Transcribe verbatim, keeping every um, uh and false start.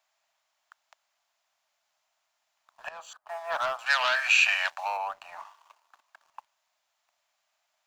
Детские развивающие блоги.